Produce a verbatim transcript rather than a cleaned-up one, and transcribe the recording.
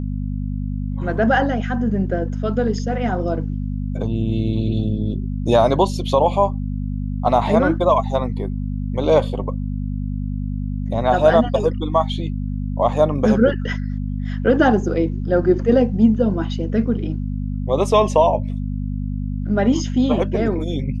ما ده بقى اللي هيحدد انت تفضل الشرقي على الغربي. ال... يعني بص بصراحة، أنا أحيانا ايوه. كده وأحيانا كده، من الآخر بقى. يعني طب أحيانا انا لو بحب المحشي وأحيانا طب بحب ال- رد رد على سؤال، لو جبت لك بيتزا ومحشي هتاكل ايه؟ ما ده سؤال صعب. ماليش فيه، بحب جاوب. الاتنين.